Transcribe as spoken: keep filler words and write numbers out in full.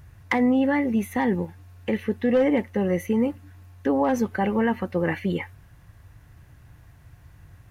Aníbal Di Salvo, el futuro director de cine, tuvo a su cargo la fotografía.